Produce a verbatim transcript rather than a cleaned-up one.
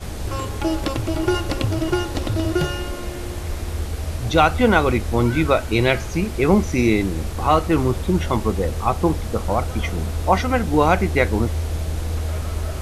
জাতীয় নাগরিক পঞ্জি বা এনআরসি এবং সিএএ নিয়ে ভারতের মুসলিম সম্প্রদায় আতঙ্কিত হওয়ার কিছু নেই। অসমের গুয়াহাটিতে এক